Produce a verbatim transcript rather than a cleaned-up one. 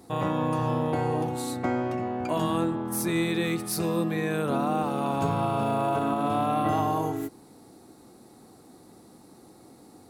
aus und zieh dich zu mir rauf.